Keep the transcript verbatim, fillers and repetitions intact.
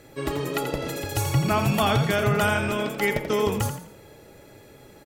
ನಮ್ಮ ಕರುಳನ್ನು ಕಿತ್ತು